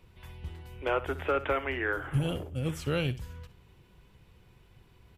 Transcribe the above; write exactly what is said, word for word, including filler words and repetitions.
Now it's that time of year. Yeah, that's right.